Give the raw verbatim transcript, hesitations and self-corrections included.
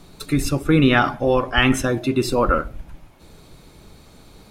schizophrenia or anxiety disorder.